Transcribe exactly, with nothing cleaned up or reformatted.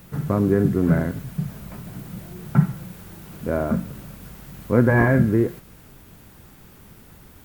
from gentleman that whether the